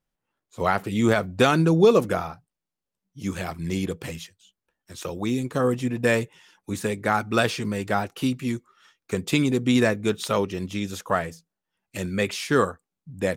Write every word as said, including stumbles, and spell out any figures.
So after you have done the will of God, you have need of patience. And so we encourage you today. We say, God bless you. May God keep you. Continue to be that good soldier in Jesus Christ, and make sure that